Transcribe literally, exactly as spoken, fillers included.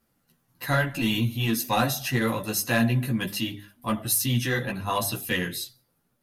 Currently he is Vice Chair of the Standing Committee on Procedure and House Affairs.